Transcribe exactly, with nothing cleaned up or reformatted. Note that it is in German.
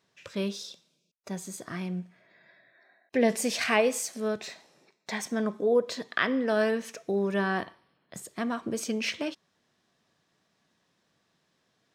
Sprich, dass es einem plötzlich heiß wird, dass man rot anläuft oder es einfach ein bisschen schlecht.